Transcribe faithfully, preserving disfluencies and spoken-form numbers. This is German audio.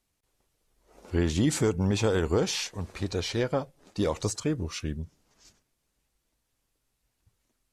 Regie führten Michael Rösch und Peter Scherer, die auch das Drehbuch schrieben.